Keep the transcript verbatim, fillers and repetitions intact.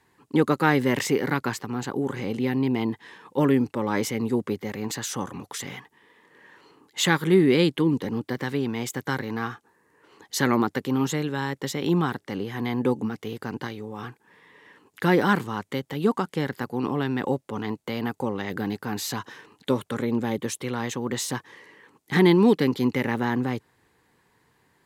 joka kaiversi rakastamansa urheilijan nimen olympialaisen Jupiterinsa sormukseen. Charlie ei tuntenut tätä viimeistä tarinaa. Sanomattakin on selvää, että se imarteli hänen dogmatiikan tajuaan. Kai arvaatte, että joka kerta kun olemme opponentteina kollegani kanssa tohtorin väitöstilaisuudessa, hänen muutenkin terävään väittämään